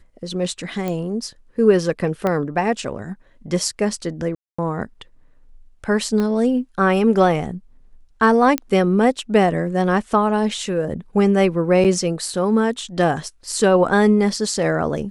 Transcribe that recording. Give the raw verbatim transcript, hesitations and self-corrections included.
as Mister Haynes, who is a confirmed bachelor, disgustedly remarked. Personally, I am glad. I like them much better than I thought I should when they were raising so much dust so unnecessarily.